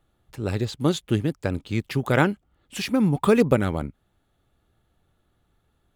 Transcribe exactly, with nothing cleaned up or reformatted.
یتھ لہجس منٛز تُہۍ مےٚ تنقید چھو کران سُہ چُھ مےٚ مخٲلف بناوان۔